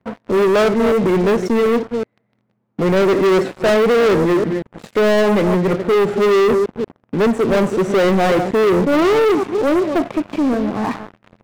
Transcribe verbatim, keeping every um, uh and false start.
We love you, we miss you. We know that you're a fighter and you're strong and you're going to pull through. Vincent wants to say hi too. Where's, where's the picture of that?